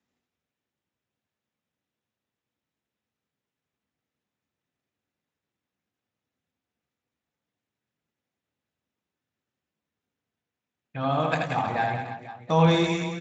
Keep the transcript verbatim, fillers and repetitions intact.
Trời ơi, bạn giỏi đấy. Tôi